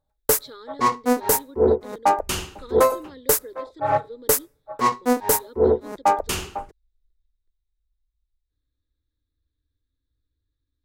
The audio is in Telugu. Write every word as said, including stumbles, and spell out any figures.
చాలా మంది బాలీవుడ్ నటులను కార్యక్రమాల్లో ప్రదర్శననివ్వమని మాఫియా బలవంతపెడుతుంది.